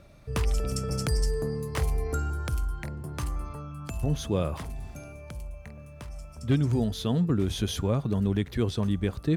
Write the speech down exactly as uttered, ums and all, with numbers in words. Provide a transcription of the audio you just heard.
Bonsoir. De nouveau ensemble, ce soir, dans nos lectures en liberté,